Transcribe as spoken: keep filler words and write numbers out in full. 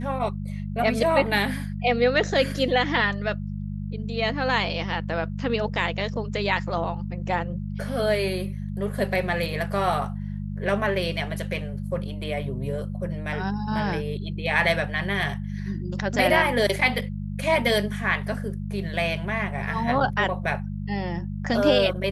ชอบเราไม่ชแอมยังไม่อบนะแอมยังไม่เคยกินอาหารแบบอินเดียเท่าไหร่อะค่ะแต่แบบถ้ามีโอกาสก็คงจะอยากลองเหมือนกันเคยนุชเคยไปมาเลย์แล้วก็แล้วมาเลย์เนี่ยมันจะเป็นคนอินเดียอยู่เยอะคนมาอ่มาเลาย์อินเดียอะไรแบบนั้นน่ะอืมอืมเข้าใจได้ไม่ได้เลยแค่เดิแค่เดินผ่านก็คือกลิ่นแรงมากอะอ๋ออาหารพอัดวกแบบเออเครื่เออองเทศไม่